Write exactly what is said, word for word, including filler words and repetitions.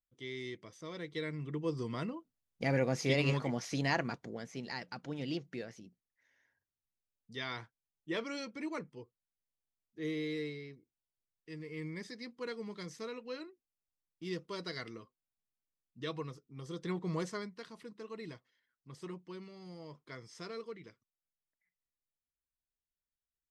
que pasaba era que eran grupos de humanos Ya, pero que considera que es como que, como sin armas, pues, weón, sin, a, a puño limpio, así. ya, ya, pero, pero igual, pues, en, en ese tiempo era como cansar al weón y después atacarlo. Ya, pues nos- nosotros tenemos como esa ventaja frente al gorila. Nosotros podemos cansar al gorila.